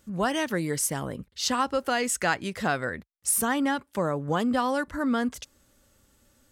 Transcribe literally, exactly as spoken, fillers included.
Whatever you're selling, Shopify's got you covered. Sign up for a one dollar per month